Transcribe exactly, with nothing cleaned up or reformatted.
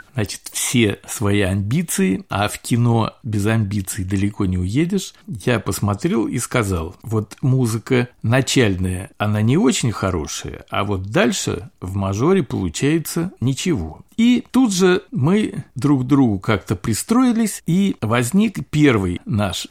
значит, все свои амбиции, а в кино без амбиций далеко не уедешь, я посмотрел и сказал, вот музыка начальная, она не очень хорошая, а вот дальше в мажоре получается ничего. И тут же мы друг к другу как-то пристроились, и возник первый наш